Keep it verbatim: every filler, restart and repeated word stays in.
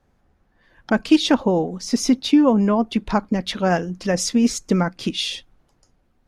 Markicheho se situe au nord du parc naturel de la Suisse de Markiche.